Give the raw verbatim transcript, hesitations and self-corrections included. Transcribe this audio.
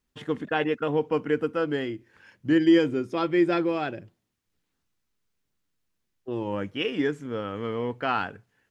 Acho que eu ficaria com a roupa preta também. Beleza, sua vez agora. Pô, que isso, meu, meu cara.